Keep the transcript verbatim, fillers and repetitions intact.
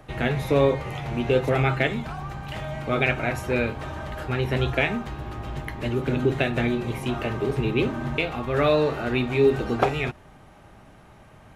Kan, so bila korang makan, korang akan dapat rasa kemanisan ikan dan juga kelembutan daging isi ikan tu sendiri. Okay, overall uh, review untuk burger ni